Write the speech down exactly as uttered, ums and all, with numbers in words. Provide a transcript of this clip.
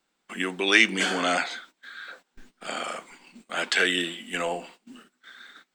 You'll believe me when I uh, I tell you, you know,